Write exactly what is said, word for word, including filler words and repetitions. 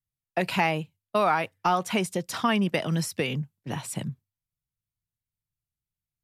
Okay, all right, I'll taste a tiny bit on a spoon. Bless him.